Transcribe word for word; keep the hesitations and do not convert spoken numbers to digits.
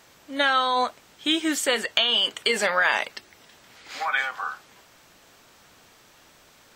No, he who says ain't isn't right. Whatever.